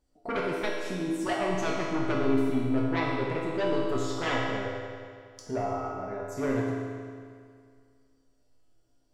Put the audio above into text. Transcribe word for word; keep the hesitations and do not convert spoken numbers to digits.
Quello che fa Cinzia a un certo punto del film, quando praticamente scopre la, la reazione